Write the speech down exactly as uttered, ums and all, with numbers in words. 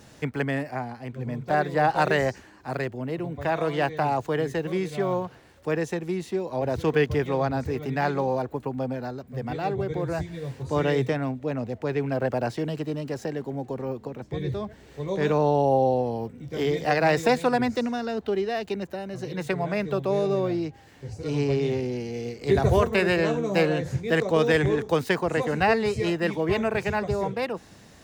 a implementar ya, a, re, a reponer un carro que ya está fuera de servicio, fuera de servicio. Ahora supe que lo van a destinarlo al cuerpo de Malargüe por, por bueno, después de unas reparaciones que tienen que hacerle como corresponde y todo. Pero eh, agradecer solamente nomás a la autoridad quienes estaban en ese, en ese momento todo y, y el aporte del, del, del, del Consejo Regional y del Gobierno Regional de Bomberos.